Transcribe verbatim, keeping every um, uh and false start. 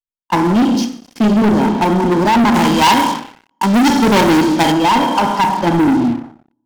Al mig figura el monograma reial amb una corona imperial al capdamunt.